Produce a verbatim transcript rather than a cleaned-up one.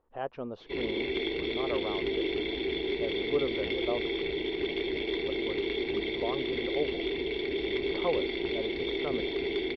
patch on the screen was not a round disc, as it would have been without the cleat, but was an elongated oval, with colored at its extremity.